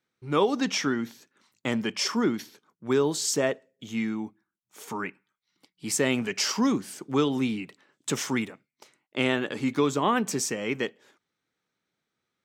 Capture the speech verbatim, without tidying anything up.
Know the truth, and the truth will set you free. He's saying the truth will lead to freedom. And he goes on to say that